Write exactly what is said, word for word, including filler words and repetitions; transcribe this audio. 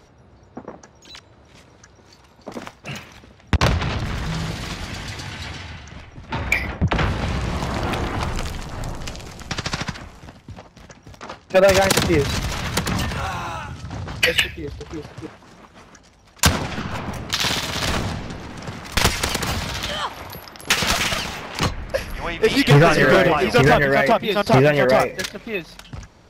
Kill that guy in the fuse. That's the fuse, the fuse, the fuse. If you get this, you're good. He's on top, he's on top, he's on top. He's on your right. There's the fuse.